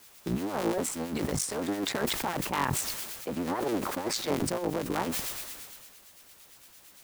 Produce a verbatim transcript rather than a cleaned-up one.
You are listening to the Sojourn Church Podcast. If you have any questions or would like